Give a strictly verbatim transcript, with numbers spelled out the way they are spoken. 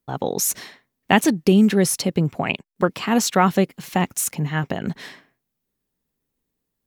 levels. That's a dangerous tipping point where catastrophic effects can happen.